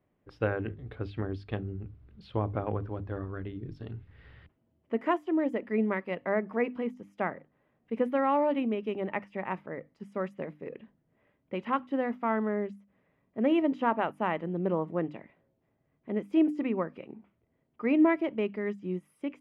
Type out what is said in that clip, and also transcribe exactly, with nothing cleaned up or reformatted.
that customers can swap out with what they're already using? The customers at Green Market are a great place to start because they're already making an extra effort to source their food. They talk to their farmers, and they even shop outside in the middle of winter. And it seems to be working. Green Market bakers use sixty